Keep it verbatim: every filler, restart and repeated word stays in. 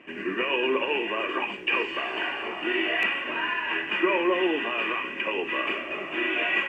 Roll over October. Roll over October.